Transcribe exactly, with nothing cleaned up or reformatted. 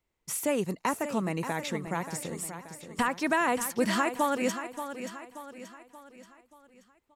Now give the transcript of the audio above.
Safe and ethical Safe manufacturing, ethical practices. manufacturing practices. Pack your bags Pack with high quality, high quality, high quality, high quality, high quality, high quality.